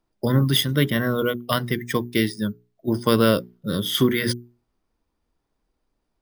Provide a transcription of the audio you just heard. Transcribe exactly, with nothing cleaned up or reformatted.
Onun dışında genel olarak Antep'i çok gezdim. Urfa'da, e, Suriye